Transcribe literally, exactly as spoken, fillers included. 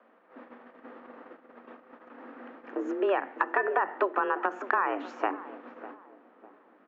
Сбер, а когда тупо натаскаешься?